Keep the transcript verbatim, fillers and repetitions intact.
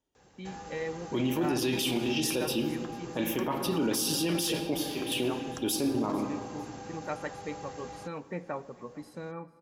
Au niveau des élections législatives, elle fait partie de la sixième circonscription de Seine-et-Marne.